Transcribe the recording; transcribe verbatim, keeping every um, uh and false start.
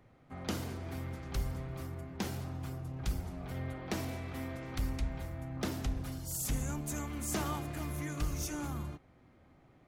Symptoms of confusion.